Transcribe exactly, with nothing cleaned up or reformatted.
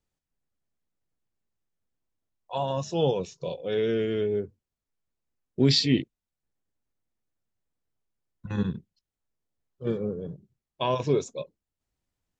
ああ、そうですか。ええ、美味しい。うん。うんうんうん。ああ、そうですか。